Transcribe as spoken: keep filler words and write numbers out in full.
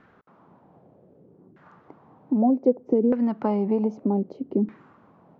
мультик царевны появились мальчики